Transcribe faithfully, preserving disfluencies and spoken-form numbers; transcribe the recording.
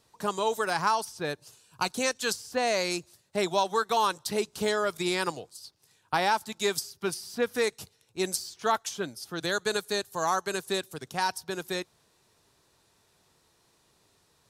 come over to house sit, I can't just say, hey, while we're gone, take care of the animals. I have to give specific instructions for their benefit, for our benefit, for the cat's benefit.